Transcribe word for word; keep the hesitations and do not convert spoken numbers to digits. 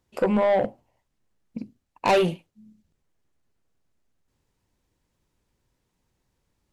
como ahí.